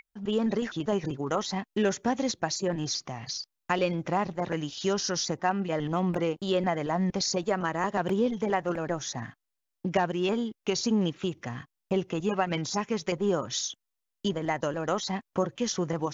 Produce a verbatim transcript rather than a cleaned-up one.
bien rígida y rigurosa, los padres pasionistas. Al entrar de religiosos se cambia el nombre y en adelante se llamará Gabriel de la Dolorosa. Gabriel, que significa el que lleva mensajes de Dios. Y de la Dolorosa, porque su devoción